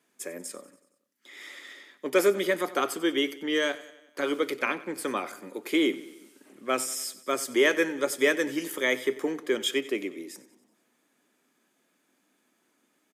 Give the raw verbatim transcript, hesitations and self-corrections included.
sein sollen. Und das hat mich einfach dazu bewegt, mir darüber Gedanken zu machen, okay, was, was wären denn, was wären denn hilfreiche Punkte und Schritte gewesen?